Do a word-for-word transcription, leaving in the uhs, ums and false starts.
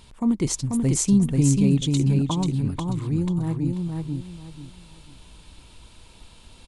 From a distance, From a they distance, seemed to be engaging in an argument of real magnitude.